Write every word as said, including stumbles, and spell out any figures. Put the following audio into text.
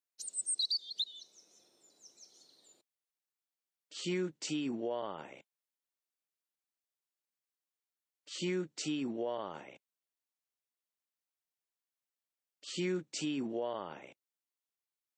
Q T Y Q T Y Q T Y